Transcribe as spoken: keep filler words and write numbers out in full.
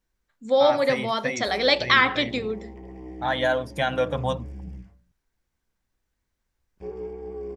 वो हाँ मुझे सही बहुत सही अच्छा लगा, सही लाइक सही सही। एटीट्यूड। हाँ यार उसके अंदर तो बहुत